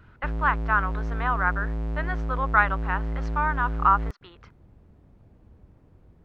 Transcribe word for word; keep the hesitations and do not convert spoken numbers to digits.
If Black Donald is a mail robber, then this little bridle path is far enough off his beat.